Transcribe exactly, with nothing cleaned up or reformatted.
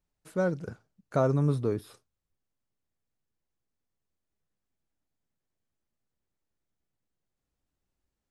Verdi. Karnımız doysun.